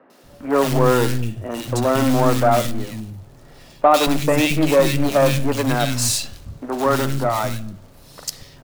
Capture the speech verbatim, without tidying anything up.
your word and to learn more about you. Father, we thank you that you have given us the word of God.